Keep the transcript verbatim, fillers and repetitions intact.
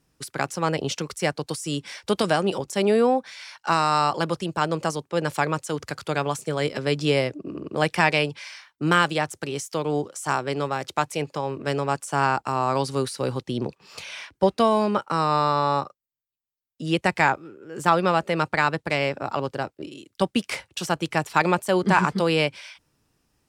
spracované inštrukcie a toto, si, toto veľmi oceňujú, a, lebo tým pádom tá zodpovedná farmaceutka, ktorá vlastne le, vedie lekáreň, má viac priestoru sa venovať pacientom, venovať sa a, rozvoju svojho tímu. Potom a, je taká zaujímavá téma práve pre, alebo teda topik, čo sa týka farmaceuta, mm-hmm. a to je